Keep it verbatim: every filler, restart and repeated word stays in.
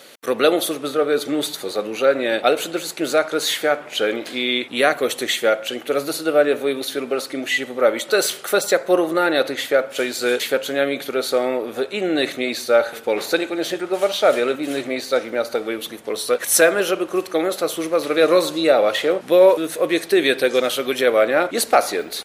Problemów służby zdrowia jest mnóstwo, zadłużenie, ale przede wszystkim zakres świadczeń i jakość tych świadczeń, która zdecydowanie w województwie lubelskim musi się poprawić. To jest kwestia porównania tych świadczeń z świadczeniami, które są w innych miejscach w Polsce, niekoniecznie tylko w Warszawie, ale w innych miejscach i miastach wojewódzkich w Polsce. Chcemy, żeby, krótko mówiąc, ta służba zdrowia rozwijała się, bo w obiektywie tego naszego działania jest pacjent.